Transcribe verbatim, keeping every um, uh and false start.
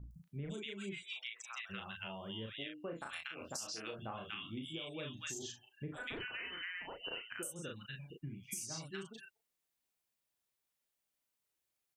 你会愿意付给他们啦，哦，也不会打破砂锅问到底，一定要问出你看或者我的语气，然后就是